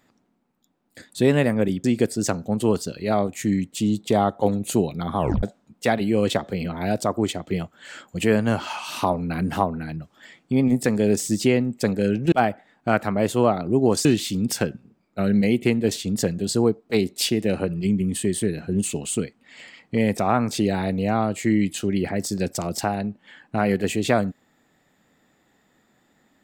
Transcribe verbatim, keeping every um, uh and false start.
所以那两个礼是一个职场工作者要去居家工作，然后家里又有小朋友，还要照顾小朋友，我觉得那好难好难哦。因为你整个的时间，整个日拜啊、呃，坦白说啊，如果是行程，呃，每一天的行程都是会被切得很零零碎碎的，很琐碎。因为早上起来你要去处理孩子的早餐，那有的学校